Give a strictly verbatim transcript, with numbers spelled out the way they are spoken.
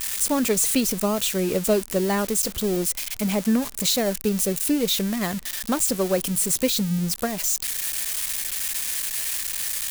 Swandra's feat of archery evoked the loudest applause, and had not the sheriff been so foolish a man, must have awakened suspicion in his breast.